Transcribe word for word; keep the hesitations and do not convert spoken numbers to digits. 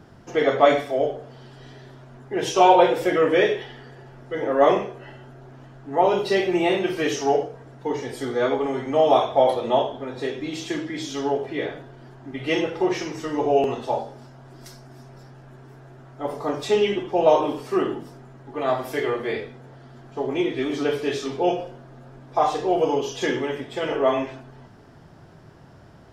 bigger bait for. I'm going to start like the figure of eight, bring it around. And rather than taking the end of this rope, pushing it through there, we're going to ignore that part of the knot. We're going to take these two pieces of rope here and begin to push them through the hole in the top. Now if we continue to pull that loop through, we're going to have a figure of eight. So what we need to do is lift this loop up, pass it over those two, and if you turn it around,